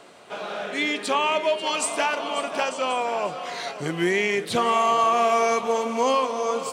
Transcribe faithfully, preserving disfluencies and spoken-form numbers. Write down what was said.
بیتاب و مضطر مرتضی، بیتاب و مضطر